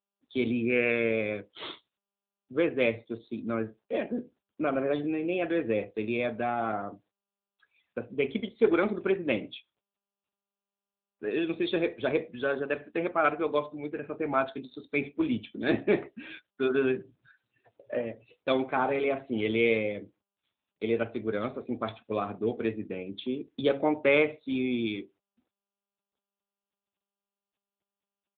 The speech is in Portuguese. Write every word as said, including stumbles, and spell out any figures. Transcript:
que ele é do exército, assim, não, é, não, na verdade nem é do exército, ele é da, da, da equipe de segurança do presidente. Eu não sei se já, já, já deve ter reparado que eu gosto muito dessa temática de suspense político, né? é, então, o cara, ele é assim, ele é, ele é da segurança, assim, particular do presidente, e acontece...